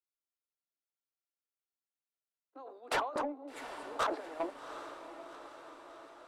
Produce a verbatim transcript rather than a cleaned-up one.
那五条通看善良。